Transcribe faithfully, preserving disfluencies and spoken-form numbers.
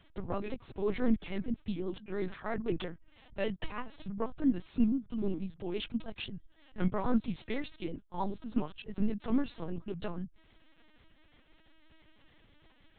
The rugged exposure in camp and field during the hard winter that had passed had roughened the smooth Balloony's boyish complexion, and bronzed his fair skin almost as much as a midsummer sun could have done.